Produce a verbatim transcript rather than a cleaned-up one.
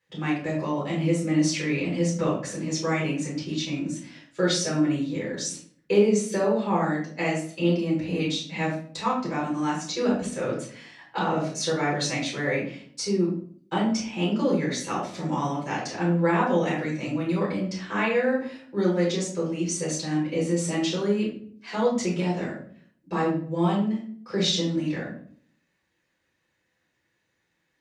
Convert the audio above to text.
Mike Bickle and his ministry and his books and his writings and teachings for so many years. It is so hard, as Andy and Paige have talked about in the last two episodes of Survivor Sanctuary, to untangle yourself from all of that, to unravel everything when your entire religious belief system is essentially held together by one Christian leader.